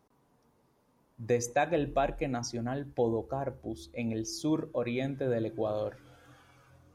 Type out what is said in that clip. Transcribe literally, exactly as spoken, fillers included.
Destaca el Parque nacional Podocarpus en el sur oriente del Ecuador.